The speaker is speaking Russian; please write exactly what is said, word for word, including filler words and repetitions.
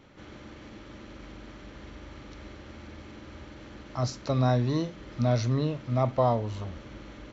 останови нажми на паузу